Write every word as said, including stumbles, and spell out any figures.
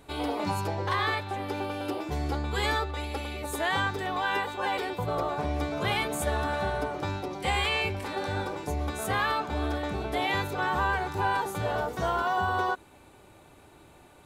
I dream will be something worth waiting for. When someday comes, someone will dance my heart across the floor.